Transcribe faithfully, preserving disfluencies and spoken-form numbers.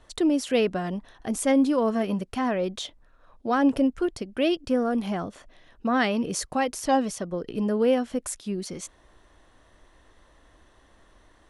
to Miss Rayburn and send you over in the carriage. One can put a great deal on health. Mine is quite serviceable in the way of excuses.